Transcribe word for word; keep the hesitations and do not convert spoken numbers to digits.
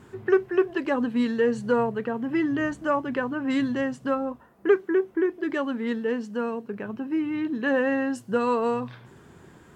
Plup, plup de Gardeville, laisse d'or, de Gardeville, laisse d'or, de Gardeville, laisse d'or. Plup, plup, plup de Gardeville, laisse d'or, de Gardeville, laisse d'or.